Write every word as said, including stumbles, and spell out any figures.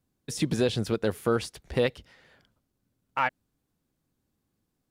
two positions with their first pick. I